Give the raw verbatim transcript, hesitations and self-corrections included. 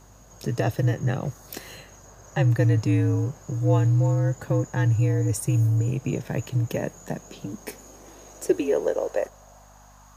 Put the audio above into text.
It's a definite no. I'm gonna do one more coat on here to see maybe if I can get that pink to be a little bit